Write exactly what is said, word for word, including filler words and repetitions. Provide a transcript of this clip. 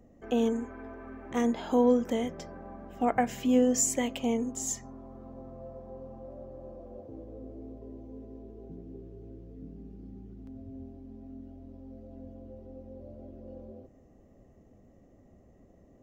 in and hold it for a few seconds.